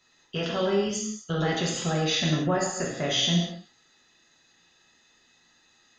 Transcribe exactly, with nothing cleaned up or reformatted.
Italy's legislation was sufficient.